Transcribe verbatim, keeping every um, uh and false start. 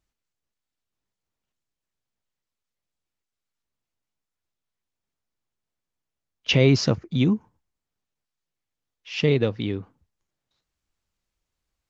Chase of You. Shade of You.